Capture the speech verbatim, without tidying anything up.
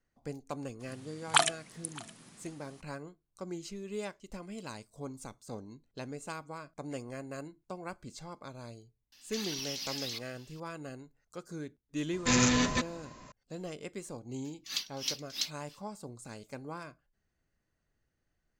เป็นตำแหน่งงานย่อยๆมากขึ้นซึ่งบางครั้งก็มีชื่อเรียกที่ทำให้หลายคนสับสนและไม่ทราบว่าตำแหน่งงานนั้นต้องรับผิดชอบอะไรซึ่งหนึ่งในตำแหน่งงานที่ว่านั้นก็คือ Delivery Manager และในเอพิโซดนี้เราจะมาคลายข้อสงสัยกันว่า